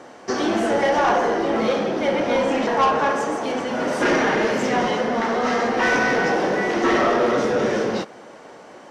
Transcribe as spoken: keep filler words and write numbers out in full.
İyisi herhalde. Dün elli kere gezdik, kalkaksız gezdik.